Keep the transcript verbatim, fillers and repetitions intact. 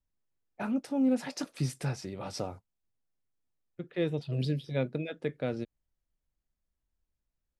깡통이랑 살짝 비슷하지, 맞아. 그렇게 해서 점심시간 끝날 때까지